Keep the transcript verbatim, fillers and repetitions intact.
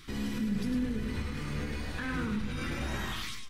deux, un.